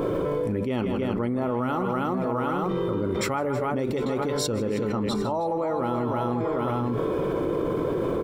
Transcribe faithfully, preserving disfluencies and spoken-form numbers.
And again, we're going to bring that around, around, around. We're going to try to make it, make it so that it comes all the way around, around, around.